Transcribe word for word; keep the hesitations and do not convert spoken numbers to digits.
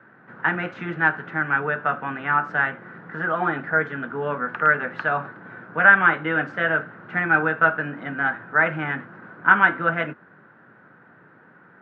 I may choose not to turn my whip up on the outside because it'll only encourage him to go over further. So what I might do, instead of turning my whip up in, in the right hand, I might go ahead and